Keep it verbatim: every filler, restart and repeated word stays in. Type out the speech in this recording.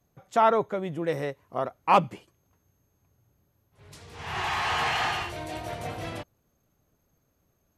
चारों कवि जुड़े हैं और आप भी।